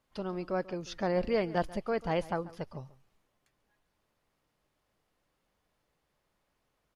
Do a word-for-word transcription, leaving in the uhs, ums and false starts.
autonomikoak Euskal Herria indartzeko eta ez ahultzeko.